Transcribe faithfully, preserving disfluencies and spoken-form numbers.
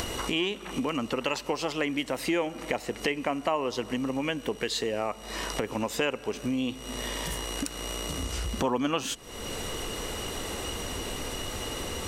Y, bueno, entre otras cosas, la invitación, que acepté encantado desde el primer momento, pese a reconocer, pues, mi, por lo menos,